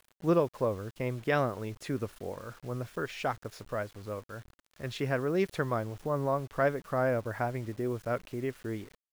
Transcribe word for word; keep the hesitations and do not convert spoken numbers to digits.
Little Clover came gallantly to the fore when the first shock of surprise was over, and she had relieved her mind with one long private cry over having to do without Katy for a year.